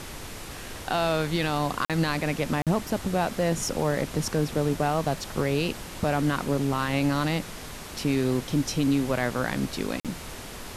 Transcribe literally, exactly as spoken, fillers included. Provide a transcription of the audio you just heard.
of, you know, I'm not going to get my hopes up about this, or if this goes really well, that's great, but I'm not relying on it to continue whatever I'm doing.